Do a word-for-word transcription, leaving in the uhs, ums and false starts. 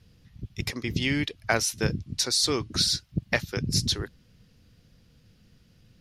It can be viewed as the Tausug's efforts to recover